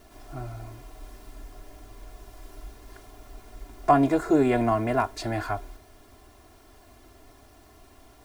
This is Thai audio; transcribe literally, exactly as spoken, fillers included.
ตอนนี้ก็คือยังนอนไม่หลับใช่ไหมครับ